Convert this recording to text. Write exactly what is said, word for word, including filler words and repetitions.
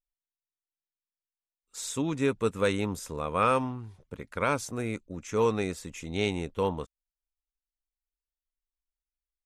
Судя по твоим словам, прекрасные ученые сочинения Томаса